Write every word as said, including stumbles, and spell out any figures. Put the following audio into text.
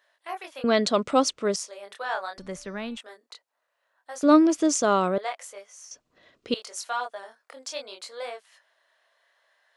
Everything went on prosperously and well under this arrangement, as long as the Tsar Alexis, Peter's father, continued to live.